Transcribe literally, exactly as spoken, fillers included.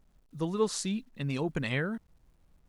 The little seat in the open air?